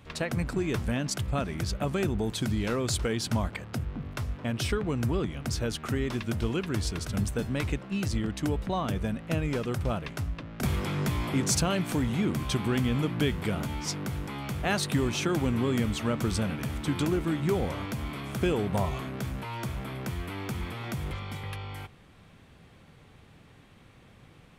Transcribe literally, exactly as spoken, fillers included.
technically advanced putties available to the aerospace market. And Sherwin-Williams has created the delivery systems that make it easier to apply than any other putty. It's time for you to bring in the big guns. Ask your Sherwin-Williams representative to deliver your Fill Bar.